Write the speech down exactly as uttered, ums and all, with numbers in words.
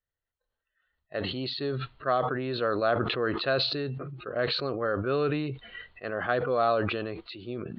Adhesive properties are laboratory tested for excellent wearability and are hypoallergenic to humans.